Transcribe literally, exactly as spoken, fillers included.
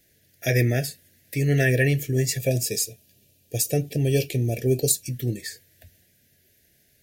Además, tiene una gran influencia francesa, bastante mayor que en Marruecos y Túnez.